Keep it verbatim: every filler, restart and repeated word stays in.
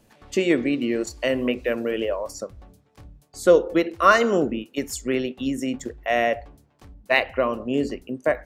to your videos and make them really awesome. So with iMovie, it's really easy to add background music. In fact,